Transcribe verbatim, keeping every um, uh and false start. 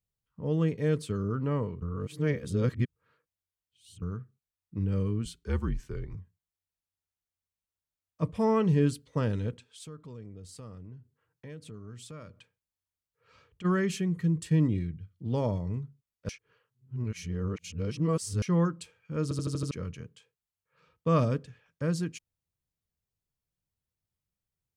Only answer no. Sir knows everything. Upon his planet circling the sun, answerer set. Duration continued, long, short as judge it. But as it